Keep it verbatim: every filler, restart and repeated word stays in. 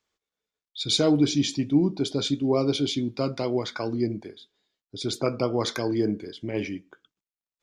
La seu de l'institut està situada a la ciutat d'Aguascalientes, a l'estat d'Aguascalientes, Mèxic.